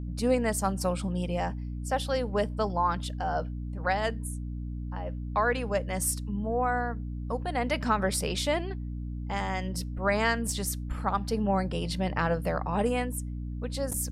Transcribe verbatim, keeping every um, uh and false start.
doing this on social media, especially with the launch of Threads. I've already witnessed more open-ended conversation and brands just prompting more engagement out of their audience, which is